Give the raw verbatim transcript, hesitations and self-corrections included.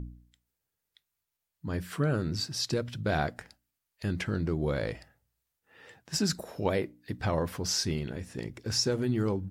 My friends stepped back and turned away. This is quite a powerful scene, I think. A seven-year-old